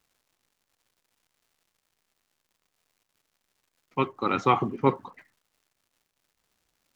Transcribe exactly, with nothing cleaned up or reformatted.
فكر يا صاحبي، فكر.